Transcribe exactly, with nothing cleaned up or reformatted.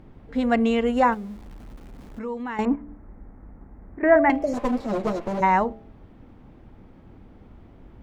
พิมพ์วันนี้หรือยังรู้ไหมเรื่องนั้นแกคงเฉยใหญ่ไปแล้ว